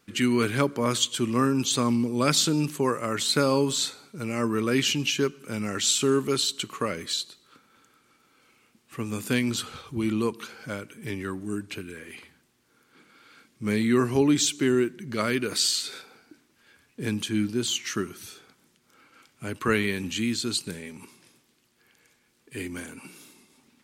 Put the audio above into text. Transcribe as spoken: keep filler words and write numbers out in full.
that you would help us to learn some lesson for ourselves and our relationship and our service to Christ from the things we look at in your word today. May your Holy Spirit guide us into this truth. I pray in Jesus' name, amen.